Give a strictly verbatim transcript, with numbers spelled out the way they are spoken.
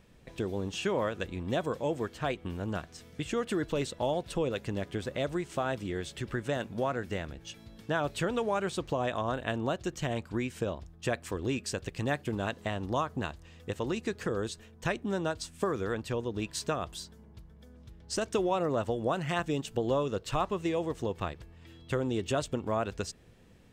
will ensure that you never over-tighten the nuts. Be sure to replace all toilet connectors every five years to prevent water damage. Now turn the water supply on and let the tank refill. Check for leaks at the connector nut and lock nut. If a leak occurs, tighten the nuts further until the leak stops. Set the water level one half inch below the top of the overflow pipe. Turn the adjustment rod at the